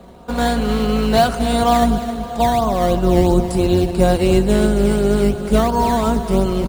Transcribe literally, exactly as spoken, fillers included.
قالوا تلك إذا كرة